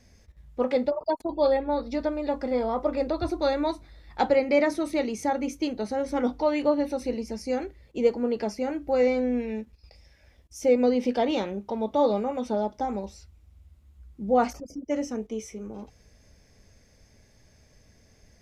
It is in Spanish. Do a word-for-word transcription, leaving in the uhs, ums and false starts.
Porque en todo caso podemos, yo también lo creo, ¿ah? Porque en todo caso podemos aprender a socializar distintos, ¿sabes? O sea, los códigos de socialización y de comunicación pueden, se modificarían, como todo, ¿no? Nos adaptamos. Buah, esto es interesantísimo.